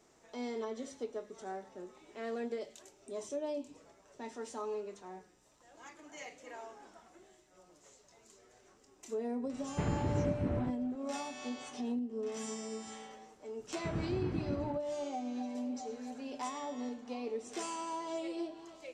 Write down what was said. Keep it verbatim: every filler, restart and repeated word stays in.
And I just picked up guitar, and I learned it yesterday. It's my first song on guitar. Knock 'em dead, kiddo. Where was I when the rockets came to life and carried you away into the alligator sky?